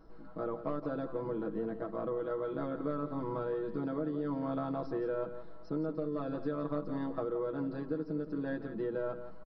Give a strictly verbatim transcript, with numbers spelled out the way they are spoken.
ولو قاتلكم الذين كفروا لولوا الأدبار ثم لا يجدون وليا ولا نصيرا. سنة الله التي قد خلت من قبل ولن تجد لسنة الله تبديلا.